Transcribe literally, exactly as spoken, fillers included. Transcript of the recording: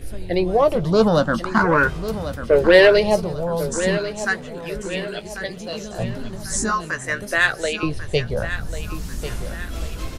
And he wanted little of her power, but rarely had the world seen such a union of princess, self as in that lady's figure.